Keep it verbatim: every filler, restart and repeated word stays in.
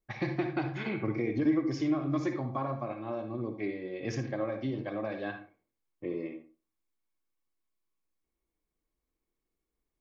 Porque yo digo que sí, no, no se compara para nada, ¿no? Lo que es el calor aquí y el calor allá. Eh,